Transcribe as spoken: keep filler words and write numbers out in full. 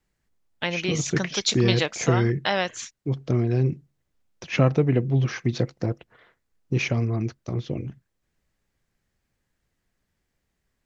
Hani bir Şurası sıkıntı küçük bir yer, çıkmayacaksa. köy. Evet. Muhtemelen dışarıda bile buluşmayacaklar nişanlandıktan sonra.